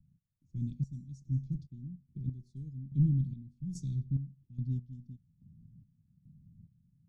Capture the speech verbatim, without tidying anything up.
Seine S M S an Katrin beendet Sören immer mit einem vielsagenden A D G D.